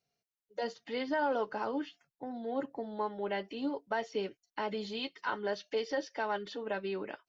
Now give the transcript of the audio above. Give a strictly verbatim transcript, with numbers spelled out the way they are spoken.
Després de l'Holocaust, un mur commemoratiu va ser erigit amb les peces que van sobreviure.